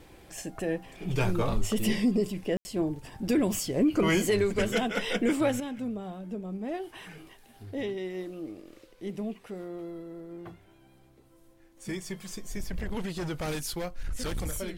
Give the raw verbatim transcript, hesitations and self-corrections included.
C'était, une, c'était une éducation de l'ancienne, comme oui. disait le voisin, le voisin de ma, de ma mère. Et, et donc... Euh... C'est, c'est, plus, c'est, c'est plus compliqué de parler de soi. C'est, c'est vrai qu'on n'a pas...